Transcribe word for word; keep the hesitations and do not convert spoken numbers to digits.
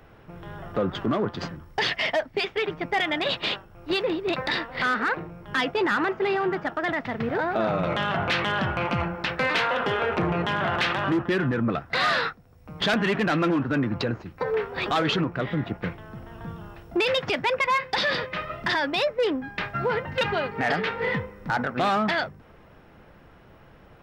తలుచుకున్నా వచ్చేసాను. Face reading చెప్తారననే ఆహా అయితే నా మనసులో ఏముందో చెప్పగలరా సార్ మీరు? నీ పేరు నిర్మల. శాంతి నీకంటే అందంగా ఉంటుందని నీకు తెలిసి ఆ విషయం నువ్వు కల్పన చెప్పావు. నేను నీకు చెప్పాను కదా. Amazing. Wonderful. Madam order please.